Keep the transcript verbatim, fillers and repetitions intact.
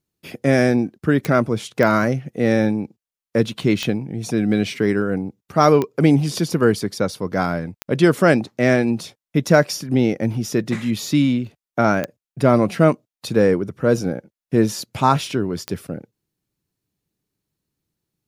and pretty accomplished guy in education. He's an administrator and probably, I mean, he's just a very successful guy and a dear friend. And he texted me and he said, did you see uh, Donald Trump today with the president? His posture was different.